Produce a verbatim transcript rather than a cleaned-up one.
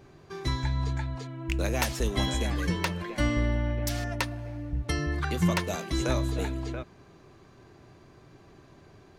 So I gotta tell you one thing, baby. You fucked up yourself, baby.